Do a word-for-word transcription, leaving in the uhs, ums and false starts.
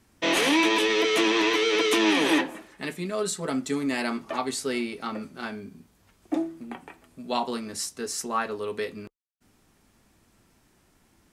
And if you notice what I'm doing that, I'm obviously um, I'm wobbling this, this slide a little bit. And